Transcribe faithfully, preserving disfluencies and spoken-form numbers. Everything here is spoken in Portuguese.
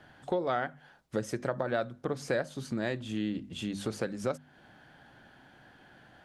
escolar, vai ser trabalhado processos, né, de, de socialização